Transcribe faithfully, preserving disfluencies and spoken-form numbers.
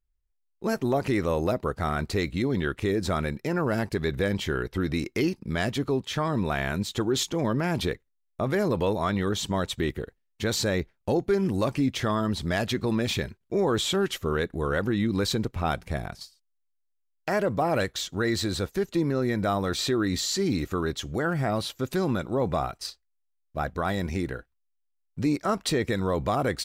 Let Lucky the Leprechaun take you and your kids on an interactive adventure through the eight magical charm lands to restore magic. Available on your smart speaker. Just say, "Open Lucky Charms Magical Mission," or search for it wherever you listen to podcasts. Adibotics raises a fifty million dollars Series C for its warehouse fulfillment robots. By Brian Heater. The uptick in robotics